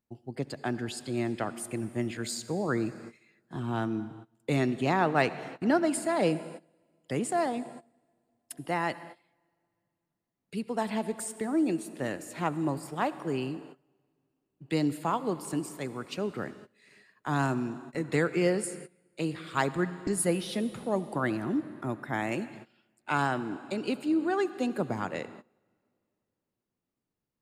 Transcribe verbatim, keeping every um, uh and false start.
we'll get to understand Dark Skin Avenger's story. Um, and yeah, like, you know, they say, they say that people that have experienced this have most likely been followed since they were children. Um, there is a hybridization program, okay? Um, and if you really think about it,